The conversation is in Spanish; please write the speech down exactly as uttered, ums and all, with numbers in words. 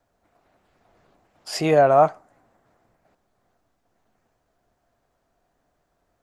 Sí, ¿verdad?